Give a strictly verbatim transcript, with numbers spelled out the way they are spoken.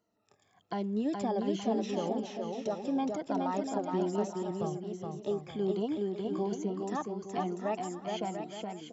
A new television show documented the lives of various people, including Go Sing Tap and Rex Shelley.